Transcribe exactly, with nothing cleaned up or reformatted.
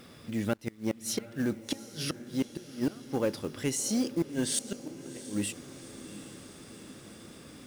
du vingt et unième siècle, le quinze janvier deux mille un pour être précis, une seconde révolution